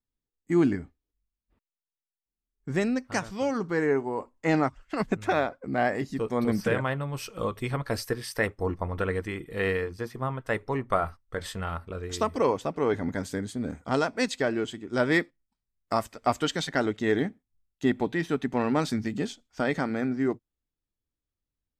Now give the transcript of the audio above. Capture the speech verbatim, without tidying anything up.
Ιούλιο. Δεν είναι Άρα, καθόλου το... περίεργο ένα χρόνο μετά mm. να έχει το, τον εμ τρία. Το θέμα είναι όμως ότι είχαμε καθυστερήσει στα υπόλοιπα μοντέλα, γιατί ε, δεν θυμάμαι τα υπόλοιπα περσινά. Δηλαδή... Στα Pro, στα Pro είχαμε καθυστερήσει, ναι. Αλλά έτσι κι αλλιώς. Δηλαδή αυ, αυτό έσκασε καλοκαίρι και υποτίθεται ότι υπό νορμάλ συνθήκες θα είχαμε εμ δύο